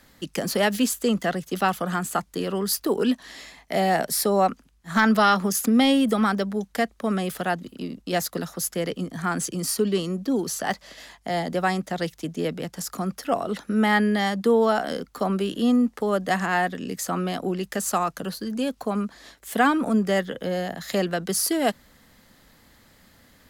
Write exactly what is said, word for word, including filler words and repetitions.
Så jag visste inte riktigt varför han satt i rullstol. Så han var hos mig, de hade bokat på mig för att jag skulle justera in, hans insulindoser. Det var inte riktigt diabeteskontroll. Men då kom vi in på det här liksom med olika saker. Och så det kom fram under själva besöket.